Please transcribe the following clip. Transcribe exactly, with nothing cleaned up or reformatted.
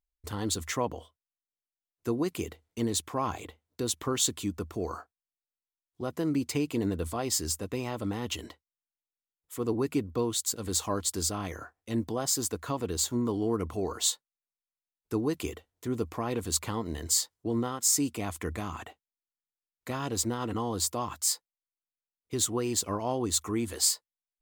times of trouble. The wicked, in his pride, does persecute the poor. Let them be taken in the devices that they have imagined. For the wicked boasts of his heart's desire, and blesses the covetous whom the Lord abhors. The wicked, through the pride of his countenance, will not seek after God. God is not in all his thoughts. His ways are always grievous.